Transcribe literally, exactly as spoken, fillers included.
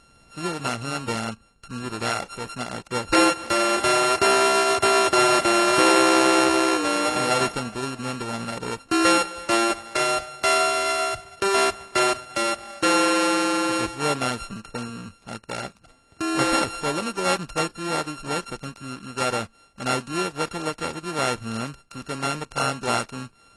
hold my hand down, mute it out, so it's not like this. And everything bleeding into one another. It's real nice and clean, like that. Okay, so let me go ahead and play through all these licks. I think you, you got a, an idea of what to look at with your right hand. Keep in mind the palm blocking.